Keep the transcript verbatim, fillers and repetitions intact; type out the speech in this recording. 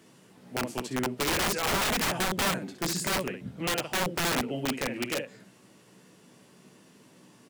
wonderful to be with. I'm happy to get a whole band. This is lovely. I'm going to have a whole band all weekend. We get